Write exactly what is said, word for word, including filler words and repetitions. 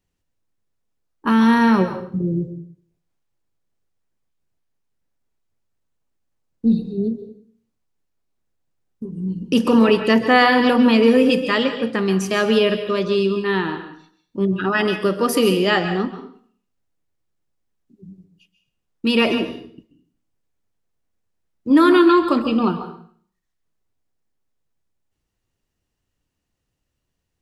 Ah, ok. Ujú. Y como ahorita están los medios digitales, pues también se ha abierto allí una, un abanico de posibilidades, ¿no? Mira, y no, no, no, continúa.